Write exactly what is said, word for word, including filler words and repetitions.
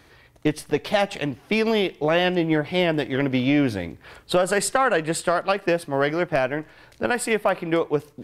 It's the catch and feeling it land in your hand that you're going to be using. So as I start, I just start like this, my regular pattern. Then I see if I can do it with